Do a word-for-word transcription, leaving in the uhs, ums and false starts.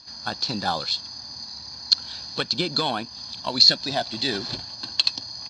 uh, ten dollars. But to get going, all we simply have to do